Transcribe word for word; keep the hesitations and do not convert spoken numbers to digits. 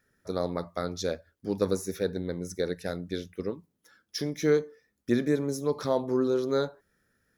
almak bence burada vazife edinmemiz gereken bir durum. Çünkü birbirimizin o kamburlarını